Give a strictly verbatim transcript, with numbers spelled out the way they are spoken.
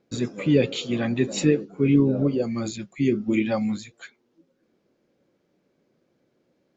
kwiyakira ndetse kuri ubu yamaze kwiyegurira muzika.